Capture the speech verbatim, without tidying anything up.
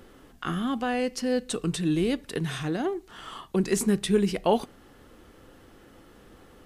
arbeitet und lebt in Halle und ist natürlich auch